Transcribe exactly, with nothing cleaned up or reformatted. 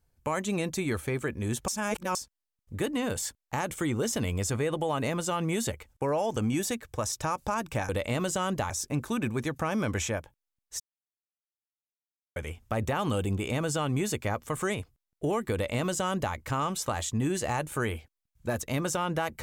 Barging into your favorite news sites? Good news. Ad-free listening is available on Amazon Music for all the music plus top podcasts. Go to Amazon dot com included with your Prime membership. By downloading the Amazon Music app for free. Or go to Amazon dot com slash news ad free. That's Amazon dot com.